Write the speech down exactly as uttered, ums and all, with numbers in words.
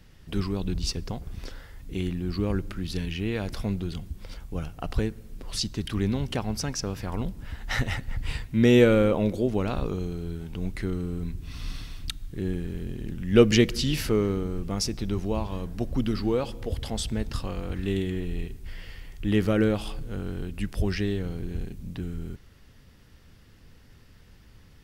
deux joueurs de dix-sept ans et le joueur le plus âgé a trente-deux ans. Voilà. Après, pour citer tous les noms, quarante-cinq ça va faire long. Mais euh, en gros, voilà. Euh, donc euh, euh, l'objectif, euh, ben, c'était de voir beaucoup de joueurs pour transmettre euh, les, les valeurs euh, du projet euh, de